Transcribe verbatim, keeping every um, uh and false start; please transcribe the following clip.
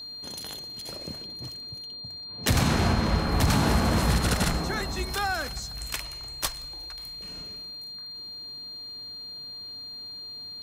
Changing bags!